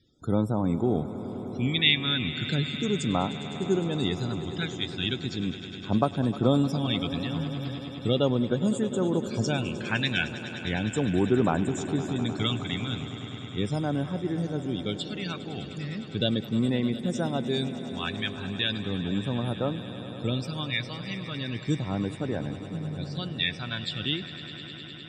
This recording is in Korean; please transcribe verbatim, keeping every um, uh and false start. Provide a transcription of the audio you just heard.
그런 상황이고 국민의힘은 극할 휘두르지 마. 휘두르면 예산은 못할 수 있어. 이렇게 지금 반박하는 그런 상황이거든요. 그러다 보니까 현실적으로 가장 가능한 양쪽 모두를 만족시킬 수 있는 그런 그림은 예산안을 합의를 해가지고 이걸 처리하고 네. 그 다음에 국민의힘이 퇴장하든 뭐 아니면 반대하는 그런 농성을 하던 그런 상황에서 해임 건의안을 그 다음에 처리하는 선 예산안 처리